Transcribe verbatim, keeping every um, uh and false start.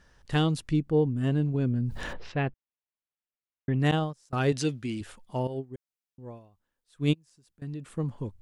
Townspeople, men and women, sat there now, sides of beef, all red and raw, swings suspended from hooks,